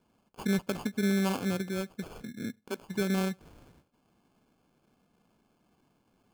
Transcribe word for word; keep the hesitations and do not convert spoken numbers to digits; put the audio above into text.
nestačí ti minulá energie, když jsi na